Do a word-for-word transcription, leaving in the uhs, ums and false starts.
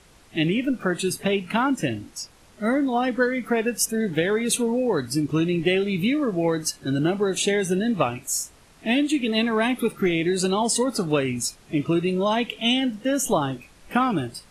and even purchase paid content. Earn library credits through various rewards, including daily view rewards and the number of shares and invites. And you can interact with creators in all sorts of ways, including like and dislike, comment,